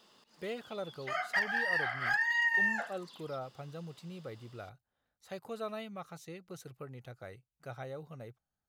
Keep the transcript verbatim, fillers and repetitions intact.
बे खालारखौ सऊदी आरबनि उम्म अल-कुरा फान्जामुथिनि बायदिब्ला, सायख'जानाय माखासे बोसोरफोरनि थाखाय गाहायाव होनाय